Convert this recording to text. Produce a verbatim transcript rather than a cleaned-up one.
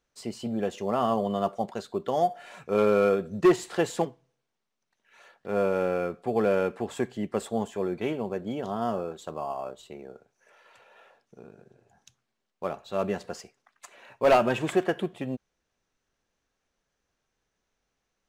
ces simulations-là, hein, on en apprend presque autant. Euh, déstressons euh, pour, le, pour ceux qui passeront sur le grill, on va dire, hein, euh, ça va, c'est... Euh, euh, voilà, ça va bien se passer. Voilà, bah, je vous souhaite à toutes une